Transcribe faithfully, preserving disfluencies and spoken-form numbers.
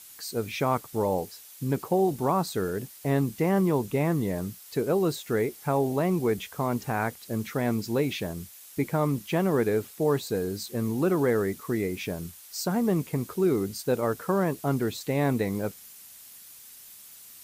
of Jacques Brault, Nicole Brossard, and Daniel Gagnon to illustrate how language contact and translation become generative forces in literary creation. Simon concludes that our current understanding of